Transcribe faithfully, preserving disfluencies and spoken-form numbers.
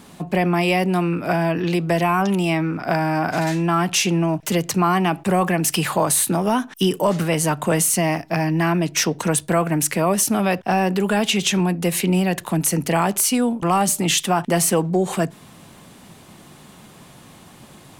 prema jednom uh, liberalnijem uh, načinu tretmana programskih osnova i obveza koje se uh, nameću kroz programske osnove. Uh, drugačije ćemo definirati koncentraciju vlasništva da se obuhvati